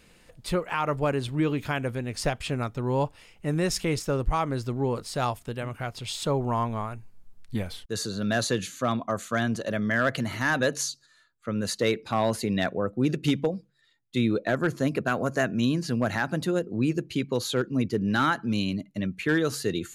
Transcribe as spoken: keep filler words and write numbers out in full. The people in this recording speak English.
to out of what is really kind of an exception, not the rule. In this case, though, the problem is the rule itself. The Democrats are so wrong on. Yes. This is a message from our friends at American Habits from the State Policy Network. We the people. Do you ever think about what that means and what happened to it? We the people certainly did not mean an imperial city